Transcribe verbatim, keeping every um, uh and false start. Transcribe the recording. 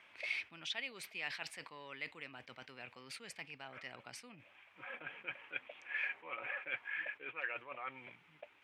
Bueno, sari guztia jartzeko lekuren bat topatu beharko duzu, ez dakit ba ote daukazun. Bueno, ez dakat, bueno, han